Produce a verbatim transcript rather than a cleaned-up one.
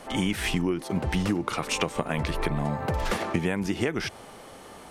E-Fuels und Biokraftstoffe eigentlich genau? Wie werden sie hergestellt?